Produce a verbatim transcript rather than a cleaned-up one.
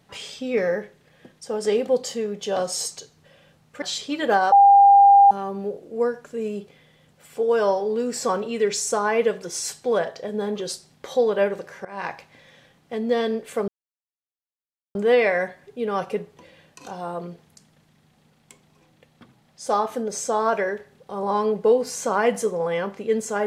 here, so I was able to just heat it up, um, work the foil loose on either side of the split, and then just pull it out of the crack. And then from there, you know, I could um, soften the solder along both sides of the lamp, the inside